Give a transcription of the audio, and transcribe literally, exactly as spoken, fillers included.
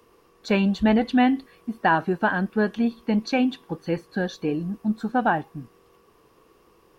Change Management ist dafür verantwortlich, den Change-Prozess zu erstellen und zu verwalten.